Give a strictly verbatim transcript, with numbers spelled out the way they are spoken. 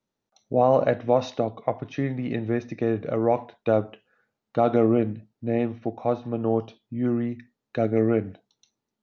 While at Vostok, "Opportunity" investigated a rocket dubbed "Gagarin", named for cosmonaut Yuri Gagarin.